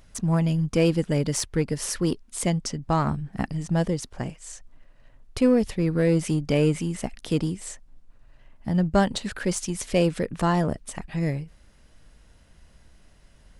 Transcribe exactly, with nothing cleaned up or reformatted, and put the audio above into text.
This morning David laid a sprig of sweet, scented balm at his mother's place, two or three rosy daisies at Kitty's, and a bunch of Christy's favorite violets at hers.